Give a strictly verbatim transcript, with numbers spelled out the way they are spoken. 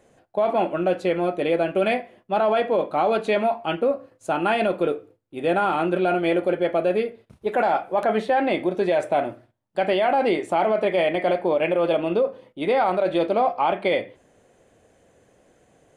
కోపం ఉండొచ్చేమో తెలియదంటూనే మరోవైపు కావచ్చేమో అంటూ సన్నాయి నొక్కులు. ఇదేనా ఆంధ్రులను మేలుకొలిపే పద్ధతి? ఇక్కడ ఒక విషయాన్ని గుర్తు చేస్తాను. గత ఏడాది సార్వత్రిక ఎన్నికలకు రెండు రోజుల ముందు ఇదే ఆంధ్రజ్యోతిలో ఆర్కే